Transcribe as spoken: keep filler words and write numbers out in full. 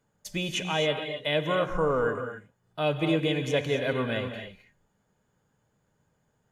speech I had ever heard a video game executive ever make.